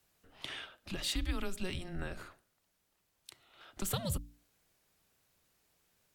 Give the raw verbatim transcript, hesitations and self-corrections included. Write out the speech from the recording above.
dla siebie oraz dla innych. To samo